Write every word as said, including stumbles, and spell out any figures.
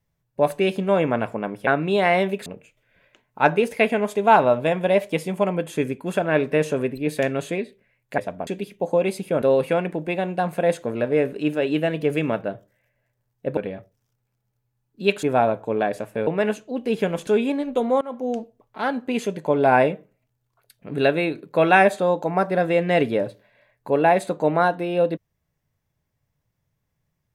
Που αυτοί έχει νόημα να έχουν αμυχία. Καμία ένδειξη. Αντίστοιχα, η χιονοστιβάδα δεν βρέθηκε σύμφωνα με τους ειδικούς αναλυτές της Σοβιετικής Ένωσης. Ότι είχε υποχωρήσει χιόνι. Το χιόνι που πήγαν ήταν φρέσκο, δηλαδή είδανε και βήματα. Επορία. Η εξωβάδα κολλάει στα Θεό. Επομένως, ούτε η χιονοστογίνη είναι το μόνο που, αν πεις ότι κολλάει, δηλαδή κολλάει στο κομμάτι ραδιενέργειας, κολλάει στο κομμάτι ότι